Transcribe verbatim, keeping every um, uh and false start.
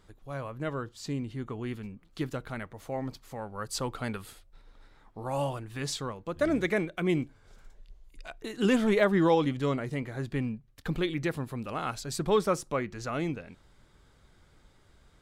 Like, wow, I've never seen Hugo Weaving give that kind of performance before, where it's so kind of raw and visceral. But then yeah. again, I mean, literally every role you've done, I think, has been completely different from the last. I suppose that's by design then.